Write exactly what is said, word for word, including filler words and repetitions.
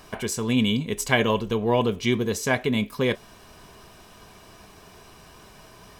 Cellini. It's titled The World of Juba the Second and Cleopatra.